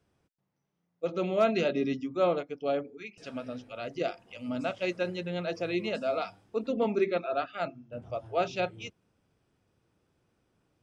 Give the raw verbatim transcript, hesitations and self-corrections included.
Pertemuan dihadiri juga oleh Ketua M U I Kecamatan Sukaraja, yang mana kaitannya dengan acara ini adalah untuk memberikan arahan dan fatwa syar'i